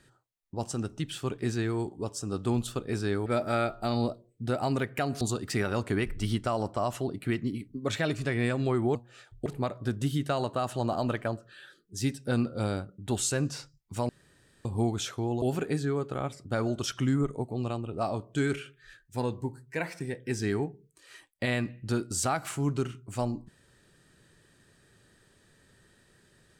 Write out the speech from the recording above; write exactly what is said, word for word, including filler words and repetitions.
Wat zijn de tips voor S E O? Wat zijn de don'ts voor S E O? We, uh, aan de andere kant, onze, ik zeg dat elke week, digitale tafel. Ik weet niet, ik, waarschijnlijk vind ik dat een heel mooi woord, maar de digitale tafel aan de andere kant zit een uh, docent van hogescholen over S E O uiteraard, bij Wolters Kluwer ook onder andere, de auteur van het boek Krachtige S E O en de zaakvoerder van